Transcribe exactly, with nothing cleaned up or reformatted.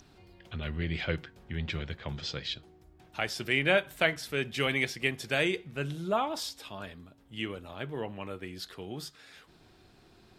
and I really hope you enjoy the conversation. Hi, Sabina. Thanks for joining us again today. The last time you and I were on one of these calls,